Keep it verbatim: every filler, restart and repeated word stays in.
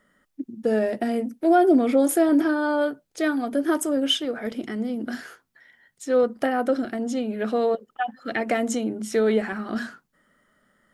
对，哎，不管怎么说，虽然他这样了，但他作为一个室友还是挺安静的，就大家都很安静，然后大家都很爱干净，就也还好。